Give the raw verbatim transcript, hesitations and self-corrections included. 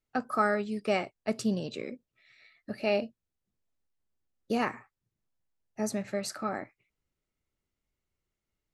a car, you get a teenager. Okay? Yeah. That was my first car.